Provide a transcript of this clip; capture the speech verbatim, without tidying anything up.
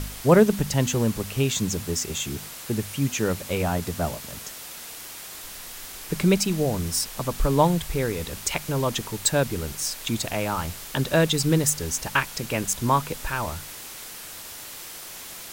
What are the potential implications of this issue for the future of A I development? The committee warns of a prolonged period of technological turbulence due to A I and urges ministers to act against market power.